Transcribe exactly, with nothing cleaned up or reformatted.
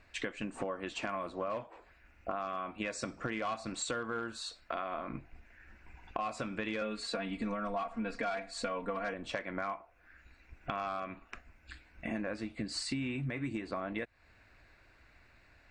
description for his channel as well. Um, he has some pretty awesome servers, um, awesome videos. Uh, you can learn a lot from this guy, so go ahead and check him out. Um, and as you can see, maybe he is on yet.